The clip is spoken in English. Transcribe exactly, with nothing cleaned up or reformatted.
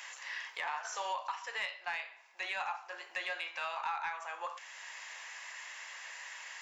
Yeah, so after that, like the year after the year later, I, I was like work